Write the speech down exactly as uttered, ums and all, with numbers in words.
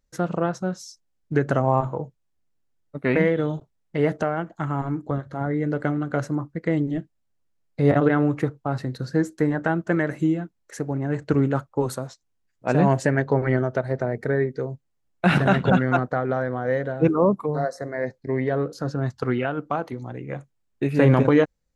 esas razas de trabajo, Ok. pero ella estaba, ajá, cuando estaba viviendo acá en una casa más pequeña, ella no tenía mucho espacio, entonces tenía tanta energía que se ponía a destruir las cosas. O sea, ¿Vale? no, se me comió una tarjeta de crédito, se me comió una tabla de Qué madera, o loco. sea, se me destruía, el- o sea, se me destruía el patio, marica. Sí, O sí, sea, y no entiendo. podía